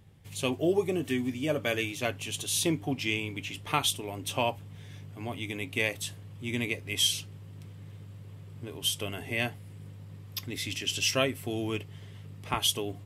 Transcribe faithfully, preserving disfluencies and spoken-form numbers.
So all we're going to do with the yellow belly is add just a simple gene, which is pastel on top, and what you're going to get, you're going to get this little stunner here. This is just a straightforward pastel